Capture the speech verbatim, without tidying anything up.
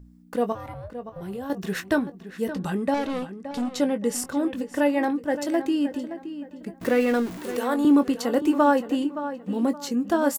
क्रवारं मया दृष्टं यत् भण्डारे किञ्चन डिस्कौण्ट् विक्रयणं प्रचलति इति। विक्रयणम् इदानीमपि चलति वा इति मम चिन्ता अस्ति।